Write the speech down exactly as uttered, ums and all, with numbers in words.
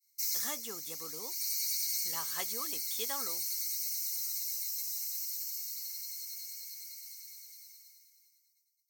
Radio Diabolo, la radio les pieds dans l'eau.